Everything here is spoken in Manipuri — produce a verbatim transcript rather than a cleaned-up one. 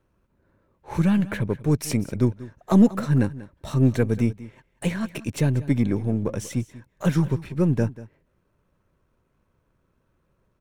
ꯍꯨꯔꯥꯟꯈ꯭ꯔꯕ ꯄꯣꯠꯁꯤꯡ ꯑꯗꯨ ꯑꯃꯨꯛ ꯍꯟꯅ ꯐꯪꯗ꯭ꯔꯕꯗꯤ ꯑꯩꯍꯥꯛꯀꯤ ꯏꯆꯥꯅꯨꯄꯤꯒꯤ ꯂꯨꯍꯣꯡꯕ ꯑꯁꯤ ꯑꯔꯨꯕ ꯐꯤꯚꯝꯗ